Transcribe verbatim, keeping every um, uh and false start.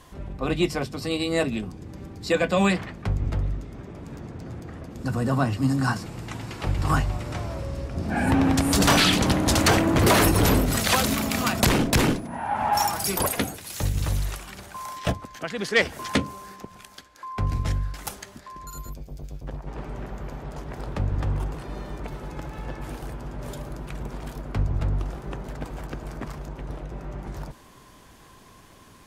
Погрузиться, распространить энергию. Все готовы? Давай, давай, жми на газ. Давай. Пошли. Пошли быстрей.